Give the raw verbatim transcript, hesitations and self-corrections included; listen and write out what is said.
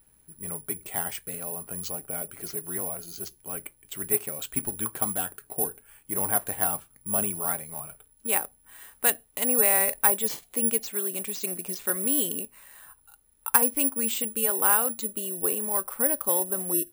you know, big cash bail and things like that because they realize it's just like, it's ridiculous. People do come back to court. You don't have to have money riding on it. Yeah. But anyway, I, I just think it's really interesting because for me, I think we should be allowed to be way more critical than we